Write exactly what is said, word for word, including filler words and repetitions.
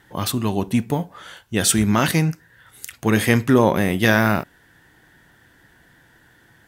a su logotipo y a su imagen. Por ejemplo, eh, ya